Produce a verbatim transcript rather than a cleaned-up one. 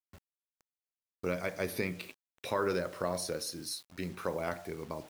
But I, I think part of that process is being proactive about